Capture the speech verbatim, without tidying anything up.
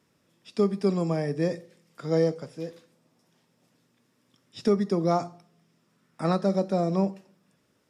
人々の前で輝かせ、人々があなた方の